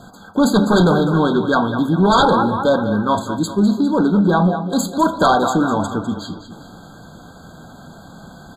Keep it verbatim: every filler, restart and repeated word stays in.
Questo è quello che noi dobbiamo individuare all'interno del nostro dispositivo e lo dobbiamo esportare sul nostro P C.